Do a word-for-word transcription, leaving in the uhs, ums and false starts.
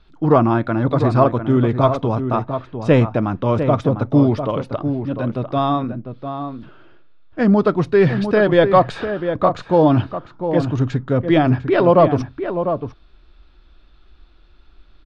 uran aikana, joka uran siis alkoi tyyliin kaksituhattaseitsemäntoista kaksituhattakuusitoista, joten tota, ei muuta kuin Stevie kaksi K:n keskusyksikköä, pien, pien loratus.